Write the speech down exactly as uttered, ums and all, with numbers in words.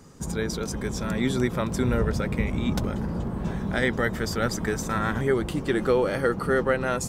Today's so that's a good sign. Usually if I'm too nervous I can't eat, but I ate breakfast, so that's a good sign. I'm here with Kiki to go at her crib right now.